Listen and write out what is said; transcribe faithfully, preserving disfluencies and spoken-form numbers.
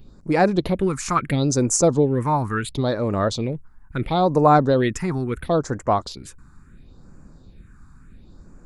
We added a couple of shotguns and several revolvers to my own arsenal, and piled the library table with cartridge boxes.